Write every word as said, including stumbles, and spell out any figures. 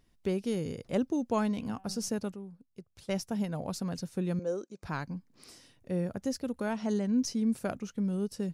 begge albuebøjninger, og så sætter du et plaster henover, som altså følger med i pakken. Øh, og det skal du gøre halvanden time, før du skal møde til